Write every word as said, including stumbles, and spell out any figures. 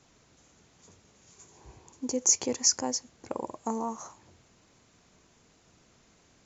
детские рассказы про аллаха